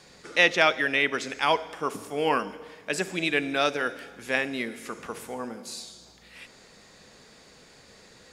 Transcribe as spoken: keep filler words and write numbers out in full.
edge out your neighbors and outperform, as if we need another venue for performance.